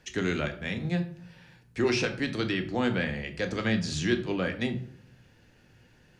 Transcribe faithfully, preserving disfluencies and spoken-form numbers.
que le Lightning. Puis au chapitre des points, ben quatre-vingt-dix-huit pour Lightning.